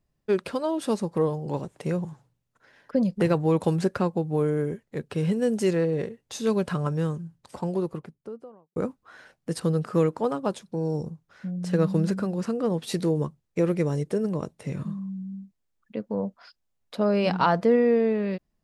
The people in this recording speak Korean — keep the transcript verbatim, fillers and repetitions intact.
켜놓으셔서 그런 것 같아요. 내가 그니까. 뭘 검색하고 뭘 이렇게 했는지를 추적을 당하면 광고도 그렇게 뜨더라고요. 근데 저는 그걸 꺼놔가지고 제가 검색한 거 음, 상관없이도 막 여러 개 많이 뜨는 것 같아요. 음. 그리고 저희 음, 아들